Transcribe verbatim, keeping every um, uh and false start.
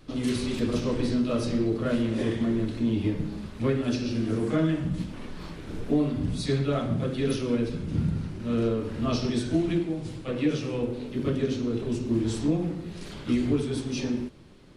Университете прошла презентация его крайней в тот момент книги «Война чужими руками». Он всегда поддерживает э, нашу республику, поддерживал и поддерживает русскую весну. И, пользуясь случаем,